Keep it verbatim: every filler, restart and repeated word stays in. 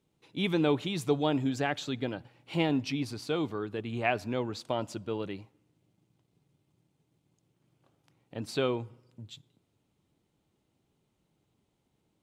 even though he's the one who's actually going to hand Jesus over, that he has no responsibility. And so